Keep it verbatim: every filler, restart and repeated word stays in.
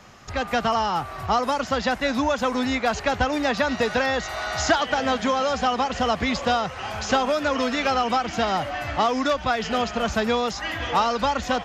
Català. El Barça ja té dues Eurolligues, Catalunya ja en té tres, salten els jugadors del Barça a la pista, segona Eurolliga del Barça. Europa és nostra, senyors, el Barça